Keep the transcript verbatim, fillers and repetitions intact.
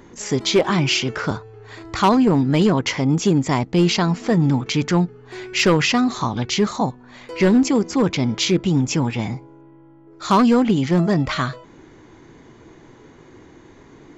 此至暗时刻，陶勇没有沉浸在悲伤愤怒之中，手伤好了之后，仍旧坐诊治病救人。好友李润问他：